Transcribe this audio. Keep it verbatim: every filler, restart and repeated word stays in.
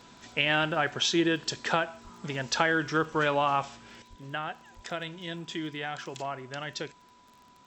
and I proceeded to cut the entire drip rail off, not cutting into the actual body. Then I took